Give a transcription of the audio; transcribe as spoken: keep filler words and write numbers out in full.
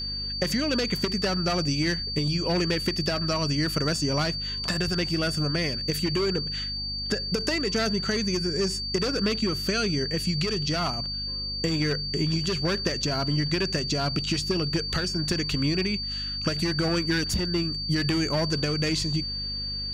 If you're only making fifty thousand dollars a year and you only make fifty thousand dollars a year for the rest of your life, that doesn't make you less of a man. If you're doing the, the, the thing that drives me crazy is, is it doesn't make you a failure if you get a job and you're and you just work that job and you're good at that job, but you're still a good person to the community. Like you're going, you're attending, you're doing all the donations. You